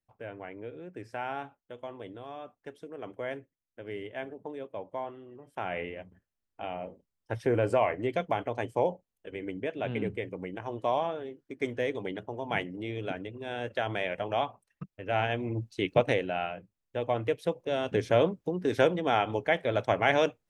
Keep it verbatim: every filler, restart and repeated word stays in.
từ ngoại ngữ từ xa cho con mình nó tiếp xúc, nó làm quen. Tại vì em cũng không yêu cầu con nó phải à, thật sự là giỏi như các bạn trong thành phố, tại vì mình biết là cái điều Ừ. kiện của mình nó không có, cái kinh tế của mình nó không có mạnh như là những ờ, cha mẹ ở trong đó. Thành ra em chỉ có thể là cho con tiếp xúc ờ, từ sớm, cũng từ sớm nhưng mà một cách gọi là thoải mái hơn.